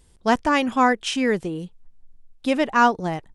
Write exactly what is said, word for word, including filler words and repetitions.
Let thine heart cheer thee. Give it outlet,